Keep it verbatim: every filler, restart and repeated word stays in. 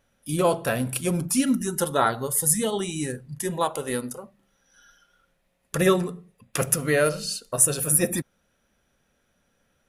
ia ao tanque, eu metia-me dentro d'água, fazia ali, metia-me lá para dentro, para ele, para tu veres, ou seja, fazia tipo